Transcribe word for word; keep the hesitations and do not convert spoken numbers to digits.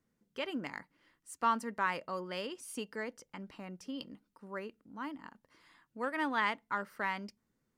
getting there. Sponsored by Olay, Secret, and Pantene. Great lineup. We're going to let our friend